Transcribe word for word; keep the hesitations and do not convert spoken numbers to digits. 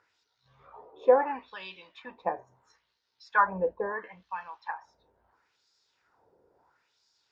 Sheridan played in two Tests, starting the third and final Test.